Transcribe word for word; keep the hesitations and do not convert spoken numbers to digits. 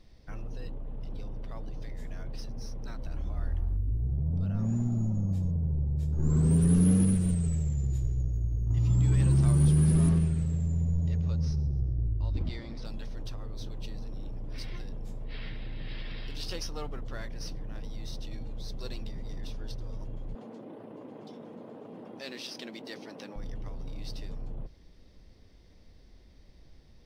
around with it, and you'll probably figure it out because it's not that hard. But um, if you do hit a toggle switch wrong, it puts all the gearings on different toggle switches, and you mess with it. It just takes a little bit of practice if you're not used to splitting gear gears, first of all. And it's just going to be different than what you're probably used to.